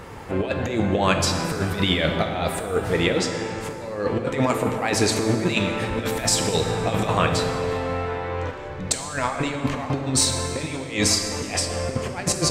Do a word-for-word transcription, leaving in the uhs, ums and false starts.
what they want for video, uh, for videos, for what they want for prizes for winning the Festival of the Hunt. Darn audio problems. Anyways, yes, the prizes